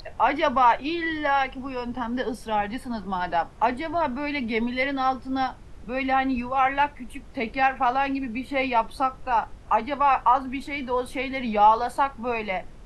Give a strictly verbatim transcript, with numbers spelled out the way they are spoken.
Acaba illaki bu yöntemde ısrarcısınız madem. Acaba böyle gemilerin altına böyle hani yuvarlak küçük teker falan gibi bir şey yapsak da acaba az bir şey de o şeyleri yağlasak böyle.